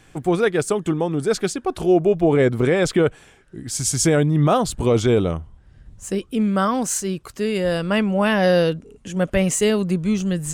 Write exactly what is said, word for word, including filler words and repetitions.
Vous posez la question que tout le monde nous dit, est-ce que c'est pas trop beau pour être vrai? Est-ce que c'est, c'est un immense projet, là? C'est immense. Écoutez, euh, même moi, euh, je me pinçais au début, je me dis,